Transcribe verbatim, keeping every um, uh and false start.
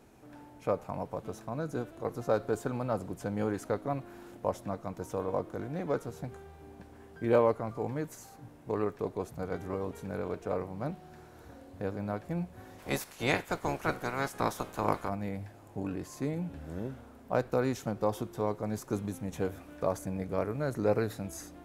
Շատ համապատասխանեց եւ կարծես այդպես էլ մնաց, գուցե մի օր իսկական պաշտոնական տեսարողակ կլինի, բայց ասենք իրավական կողմից բոլոր տոկոսները այդ ռոյալթիները վճարվում են հեղինակին, իսկ երգը կոնկրետ գրվեց տասութ թվականի հուլիսին, այդ տարի հիշում եմ տասութ թվականի սկզբից մինչև տասնինը գարունը, այս լրիվ սենց